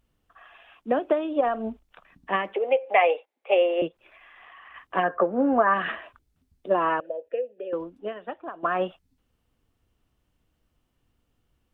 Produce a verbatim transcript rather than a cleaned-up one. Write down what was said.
Nói tới um, à, chủ nhật này thì à, cũng à, là một cái điều rất là may.